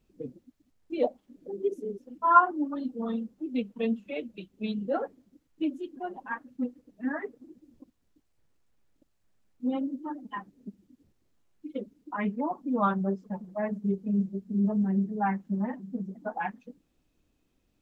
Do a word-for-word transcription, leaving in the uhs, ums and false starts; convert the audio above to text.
Here, this is how we are going to differentiate between the physical activity and mental activity. Here, I hope you understand why difference between the mental action and physical action.